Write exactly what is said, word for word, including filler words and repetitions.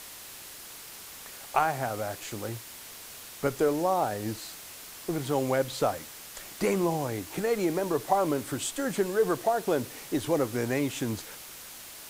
I have, actually. But they're lies. Look at his own website. Dane Lloyd, Canadian Member of Parliament for Sturgeon River Parkland, is one of the nation's